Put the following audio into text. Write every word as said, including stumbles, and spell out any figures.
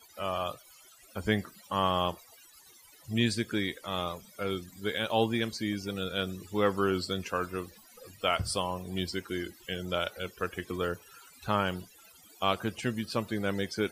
uh, I think uh, musically, uh, uh, the, all the M Cs and, and whoever is in charge of that song musically in that particular time uh, contribute something that makes it